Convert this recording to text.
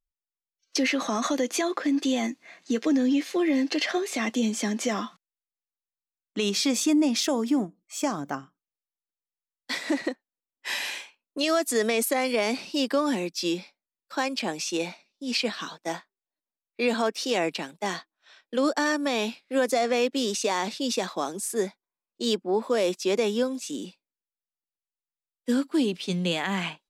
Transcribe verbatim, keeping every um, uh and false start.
就是皇后的交坤殿，也不能与夫人这昌霞殿相较。李氏心内受用，笑道：呵呵，你我姊妹三人一宫而居，宽敞些亦是好的。日后替儿长大，卢阿妹若在为陛下御下皇嗣，亦不会觉得拥挤。得贵嫔怜爱，